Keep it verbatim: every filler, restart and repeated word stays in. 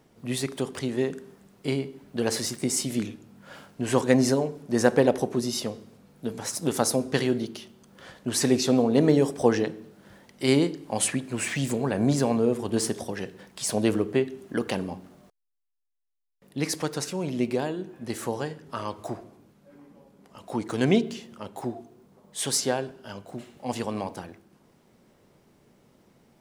du secteur privé et de la société civile. Nous organisons des appels à propositions de façon périodique. Nous sélectionnons les meilleurs projets et ensuite nous suivons la mise en œuvre de ces projets qui sont développés localement. L'exploitation illégale des forêts a un coût. Un coût économique, un coût social et un coût environnemental.